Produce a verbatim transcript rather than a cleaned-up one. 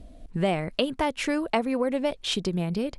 There, ain't that true, every word of it?" she demanded.